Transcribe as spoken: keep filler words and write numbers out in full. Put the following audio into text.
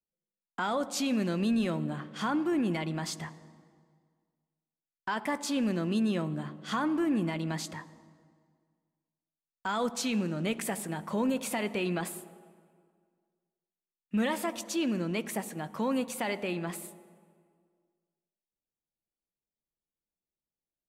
青チームのミニオンが半分になりました。赤チームのミニオンが半分になりました。青チームのネクサスが攻撃されています。紫チームのネクサスが攻撃されています。